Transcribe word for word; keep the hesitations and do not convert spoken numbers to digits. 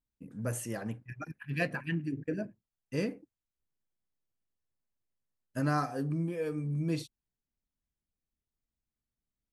بس يعني كمان حاجات عندي وكده. ايه. انا م- مش